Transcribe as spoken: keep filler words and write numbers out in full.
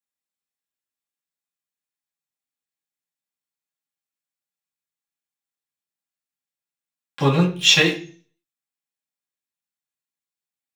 Bunun şey